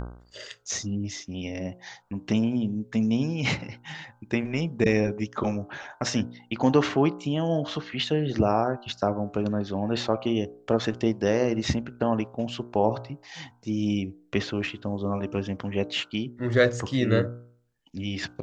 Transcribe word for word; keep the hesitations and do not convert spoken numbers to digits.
Sim, sim, é. Não tem, não tem nem, não tem nem ideia de como. Assim, e quando eu fui, tinham surfistas lá que estavam pegando as ondas, só que, para você ter ideia, eles sempre estão ali com suporte de pessoas que estão usando ali, por exemplo, um jet ski. Um jet ski, né? Isso,